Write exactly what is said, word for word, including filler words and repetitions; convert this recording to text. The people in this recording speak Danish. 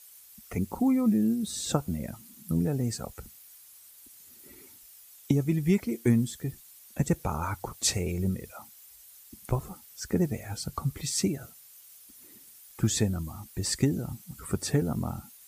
Den kunne jo lyde sådan her. Nu vil jeg læse op. Jeg ville virkelig ønske, at jeg bare kunne tale med dig. Hvorfor skal det være så kompliceret? Du sender mig beskeder, og du fortæller mig,